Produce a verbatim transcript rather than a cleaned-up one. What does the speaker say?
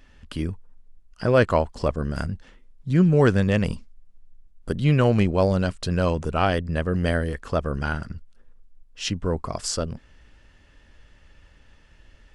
You, I like all clever men, you more than any. But you know me well enough to know that I'd never marry a clever man." She broke off suddenly.